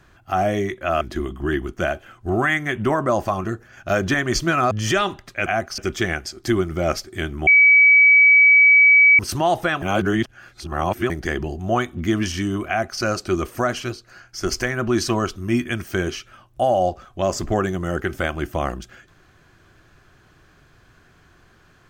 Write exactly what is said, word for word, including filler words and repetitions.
I uh, to agree with that. Ring doorbell founder uh, Jamie Sminoff jumped at the chance to invest in Moink. Small family under small feeling table, Moink gives you access to the freshest, sustainably sourced meat and fish, all while supporting American family farms.